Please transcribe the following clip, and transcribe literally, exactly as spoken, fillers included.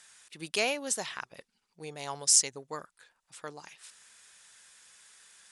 To be gay was the habit, we may almost say the work, of her life.